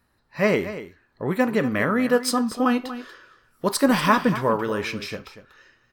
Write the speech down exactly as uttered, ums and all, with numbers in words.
Hey, are we going to get married at some point? What's going to happen to our relationship?